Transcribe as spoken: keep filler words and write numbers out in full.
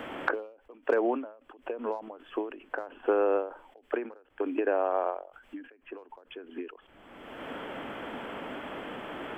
că împreună putem lua măsuri ca să oprim răspândirea infecțiilor cu acest virus.